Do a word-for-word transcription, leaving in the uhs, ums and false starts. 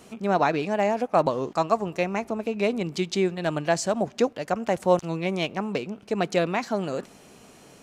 Nhưng mà bãi biển ở đây rất là bự, còn có vườn cây mát với mấy cái ghế nhìn chill chill, nên là mình ra sớm một chút để cắm tai phone ngồi nghe nhạc ngắm biển khi mà trời mát hơn nữa.